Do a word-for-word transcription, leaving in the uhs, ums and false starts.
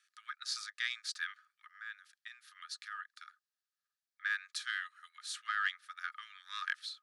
The witnesses against him were men of infamous character. Men, too, who were swearing for their own lives.